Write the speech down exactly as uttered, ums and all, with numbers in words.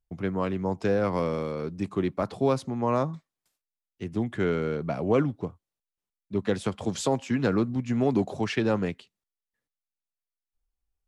complément alimentaire euh, décollait pas trop à ce moment-là. Et donc, euh, bah, walou, quoi. Donc, elle se retrouve sans thune à l'autre bout du monde au crochet d'un mec.